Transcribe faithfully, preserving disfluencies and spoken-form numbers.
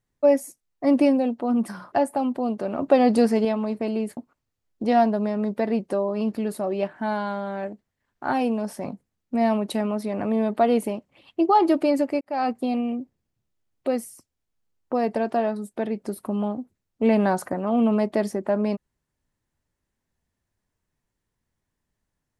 Pues entiendo el punto, hasta un punto, ¿no? Pero yo sería muy feliz llevándome a mi perrito incluso a viajar. Ay, no sé, me da mucha emoción. A mí me parece. Igual yo pienso que cada quien, pues, puede tratar a sus perritos como le nazca, ¿no? Uno meterse también.